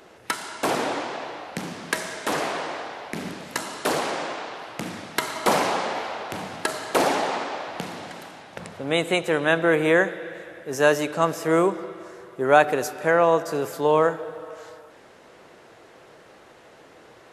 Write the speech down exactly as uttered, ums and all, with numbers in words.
The main thing to remember here is as you come through, your racket is parallel to the floor.